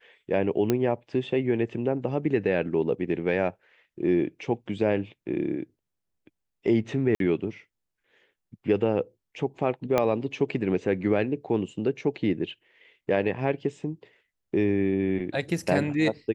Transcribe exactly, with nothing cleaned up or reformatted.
Yani onun yaptığı şey yönetimden daha bile değerli olabilir veya e, çok güzel e, eğitim veriyordur ya da çok farklı bir alanda çok iyidir. Mesela güvenlik konusunda çok iyidir. Yani herkesin e, Herkes ben kendi hayatta